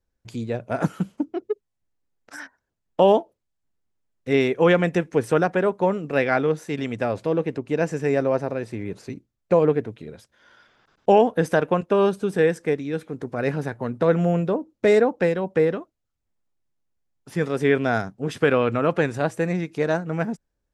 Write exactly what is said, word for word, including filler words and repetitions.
Quilla. O, eh, obviamente, pues sola, pero con regalos ilimitados. Todo lo que tú quieras, ese día lo vas a recibir, ¿sí? Todo lo que tú quieras. O estar con todos tus seres queridos, con tu pareja, o sea, con todo el mundo, pero, pero, pero, sin recibir nada. Uy, pero no lo pensaste ni siquiera, no me dejas.